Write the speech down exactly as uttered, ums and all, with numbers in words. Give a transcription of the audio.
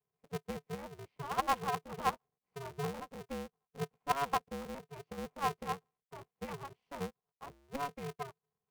उत्साहपूर्णप्रशंसा च तस्य हर्षम् अद्योतित